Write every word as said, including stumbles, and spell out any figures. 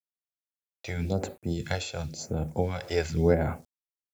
Do not be anxious or is well.